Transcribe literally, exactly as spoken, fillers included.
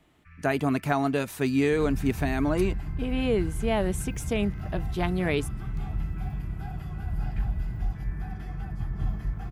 Date on the calendar for you and for your family? It is, yeah, the sixteenth of January.